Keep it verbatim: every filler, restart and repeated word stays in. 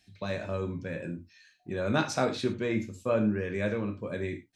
play at home a bit, and you know, and that's how it should be, for fun, really. I don't want to put any